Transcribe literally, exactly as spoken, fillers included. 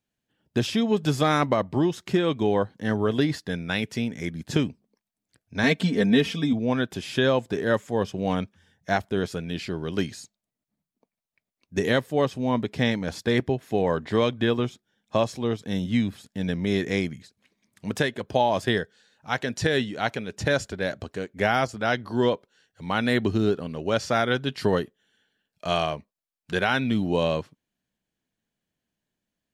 The shoe was designed by Bruce Kilgore and released in nineteen eighty-two. Nike initially wanted to shelve the Air Force One after its initial release. The Air Force One became a staple for drug dealers, hustlers, and youths in the mid-eighties. I'm going to take a pause here. I can tell you, I can attest to that because guys that I grew up in my neighborhood on the west side of Detroit uh, that I knew of,